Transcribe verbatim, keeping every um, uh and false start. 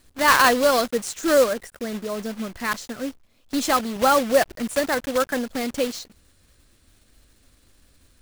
"That I will, if it's true," exclaimed the old gentleman passionately. "He shall be well whipped, and sent out to work on the plantation."